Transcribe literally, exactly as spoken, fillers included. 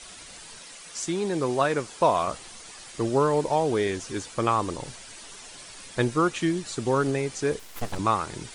Seen in the light of thought, the world always is phenomenal, and virtue subordinates it to the mind.